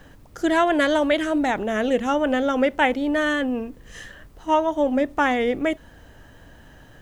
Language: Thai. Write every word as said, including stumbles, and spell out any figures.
คือถ้าวันนั้นเราไม่ทำแบบนั้นหรือถ้าวันนั้นเราไม่ไปที่นั่นพ่อก็คงไม่ไปไม่